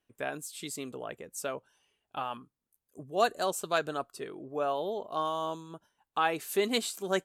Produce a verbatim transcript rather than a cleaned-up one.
like that, and she seemed to like it. So, um, what else have I been up to? Well, um, I finished like